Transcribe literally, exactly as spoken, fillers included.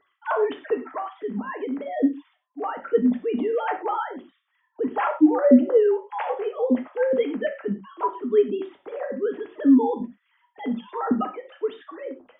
Others could cross in wagon beds. Why couldn't we do likewise? Without more ado, all the old clothing that could possibly be spared was assembled, and tar buckets were scraped.